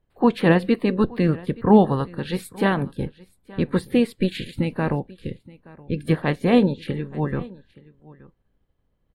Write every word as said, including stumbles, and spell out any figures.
Куча разбитой бутылки, проволока, жестянки и пустые спичечные коробки, и где хозяйничали волю.